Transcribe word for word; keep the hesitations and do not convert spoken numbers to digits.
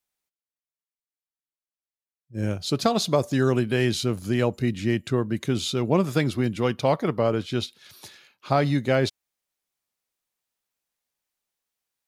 Yeah. So tell us about the early days of the L P G A Tour, because uh, one of the things we enjoy talking about is just how you guys